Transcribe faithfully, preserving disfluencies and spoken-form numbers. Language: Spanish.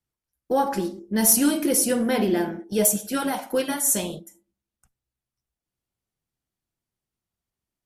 Oakley nació y creció en Maryland y asistió a la escuela St.